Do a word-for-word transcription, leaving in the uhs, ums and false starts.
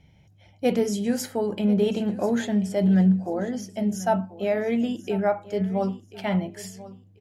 It is useful in dating ocean sediment cores and subaerially erupted volcanics.